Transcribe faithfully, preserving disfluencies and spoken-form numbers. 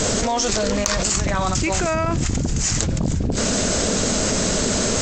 Може да не е загоряла напълно. Тика!